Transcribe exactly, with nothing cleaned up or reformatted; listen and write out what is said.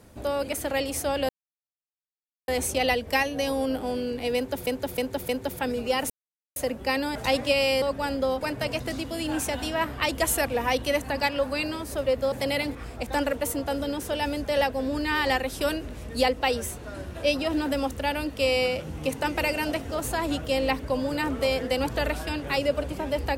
Todo que se realizó, lo decía el alcalde, un, un evento, evento, evento, evento familiar cercano. Hay que, cuando cuenta que este tipo de iniciativas hay que hacerlas, hay que destacar lo bueno, sobre todo tener en, están representando no solamente a la comuna, a la región y al país. Ellos nos demostraron que, que están para grandes cosas y que en las comunas de, de nuestra región hay deportistas destacados.